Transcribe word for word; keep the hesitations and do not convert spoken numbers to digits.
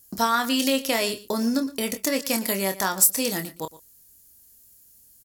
ഭാവിയിലേക്കായി ഒന്നും എടുത്തു വെക്കാൻ കഴിയാത്ത അവസ്ഥയിലാണിപ്പോൾ.